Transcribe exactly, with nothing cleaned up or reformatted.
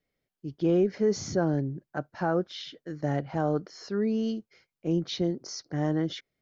He gave his son a pouch that held three ancient Spanish